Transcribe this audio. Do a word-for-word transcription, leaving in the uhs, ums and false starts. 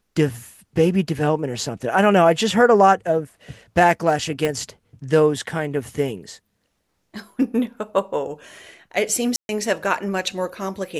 dev- baby development or something. I don't know. I just heard a lot of backlash against those kind of things. No, it seems things have gotten much more complicated.